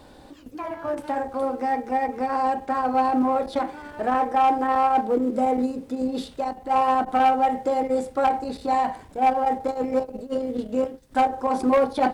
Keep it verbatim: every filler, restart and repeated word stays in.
Tarko gaga tava močia, ragana bundelyti iškepė, pavartėlis patišė, pavartėlė girš girš, tarkos močia.